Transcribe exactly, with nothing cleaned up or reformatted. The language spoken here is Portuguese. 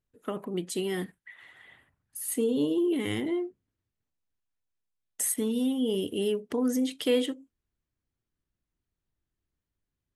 Aquela comidinha. Sim, é. Sim, e, e o pãozinho de queijo.